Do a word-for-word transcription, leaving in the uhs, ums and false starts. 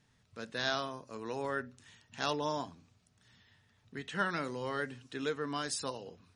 But thou, O Lord, how long? Return, O Lord, deliver my soul.